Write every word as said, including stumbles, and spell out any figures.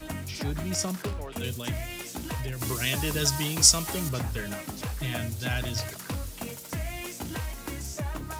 should be something, or they're like they're branded as being something, but they're not, and that is good.